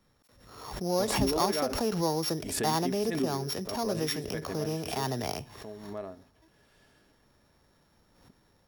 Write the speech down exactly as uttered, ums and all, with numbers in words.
Ward has also played roles in animated films and television, including anime.